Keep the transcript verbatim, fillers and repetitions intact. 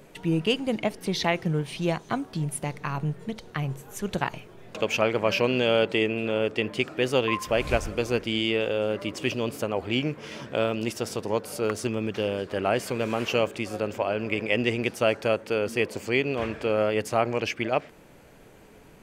Spiel gegen den F C Schalke null vier am Dienstagabend mit eins zu drei. Ich glaube, Schalke war schon äh, den, äh, den Tick besser oder die zwei Klassen besser, die, äh, die zwischen uns dann auch liegen. Ähm, nichtsdestotrotz äh, sind wir mit der, der Leistung der Mannschaft, die sie dann vor allem gegen Ende hin gezeigt hat, äh, sehr zufrieden. Und äh, jetzt sagen wir das Spiel ab.